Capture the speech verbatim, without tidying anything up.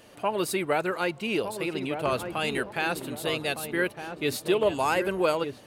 policy rather ideals, hailing Utah's pioneer past and saying that spirit is still alive and well.